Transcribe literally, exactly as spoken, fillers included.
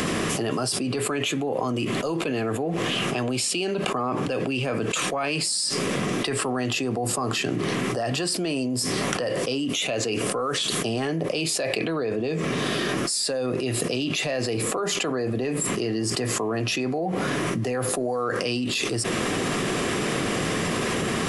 and it must be differentiable on the open interval. And we see in the prompt that we have a twice differentiable function. That just means that h has a first and a second derivative. So if h has a first derivative, it is differentiable. Therefore, h is